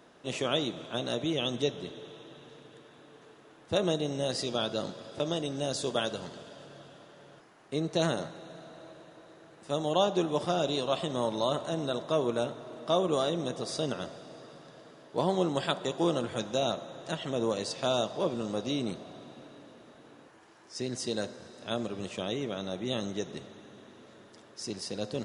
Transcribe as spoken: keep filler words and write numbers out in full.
شعيب عن أبيه عن جده. فمن الناس بعدهم فمن الناس بعدهم انتهى. فمراد البخاري رحمه الله أن القول قول أئمة الصنعة وهم المحققون الحذاق أحمد وإسحاق وابن المديني، سلسلة عمرو بن شعيب عن أبيه عن جده سلسلة